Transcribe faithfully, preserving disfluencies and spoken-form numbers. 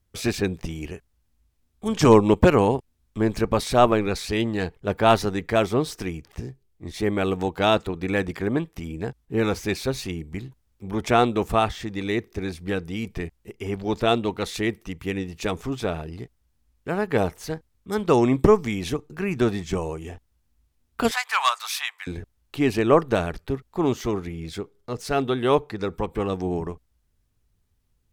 farsi sentire. Un giorno però, mentre passava in rassegna la casa di Curzon Street, insieme all'avvocato di Lady Clementina e alla stessa Sibyl, bruciando fasci di lettere sbiadite e, e vuotando cassetti pieni di cianfrusaglie, la ragazza mandò un improvviso grido di gioia. «Cosa hai trovato, Sibyl?» chiese Lord Arthur con un sorriso, alzando gli occhi dal proprio lavoro.